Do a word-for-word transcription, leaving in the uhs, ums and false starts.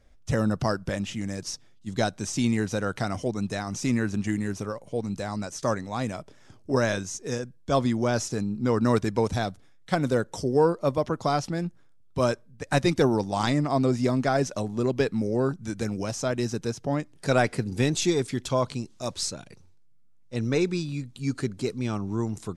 tearing apart bench units. You've got the seniors that are kind of holding down, seniors and juniors that are holding down that starting lineup. Whereas uh, Bellevue West and Millard North, they both have kind of their core of upperclassmen, but th- I think they're relying on those young guys a little bit more th- than Westside is at this point. Could I convince you if you're talking upside? And maybe you, you could get me on room for